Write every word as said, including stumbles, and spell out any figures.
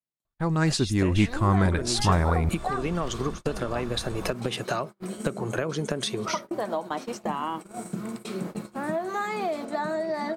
How nice of you, he commented, smiling. I coordina els grups de treball de sanitat vegetal de conreus intensius.